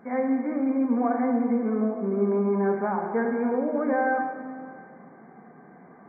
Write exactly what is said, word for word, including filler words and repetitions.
أيديهم وأيدي المؤمنين فاعتبروا يا